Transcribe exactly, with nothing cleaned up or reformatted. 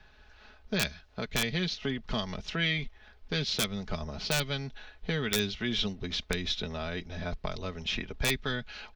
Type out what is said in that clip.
There. Okay, here's three comma three. There's seven comma seven. Here it is, reasonably spaced in an eight and a half by eleven sheet of paper.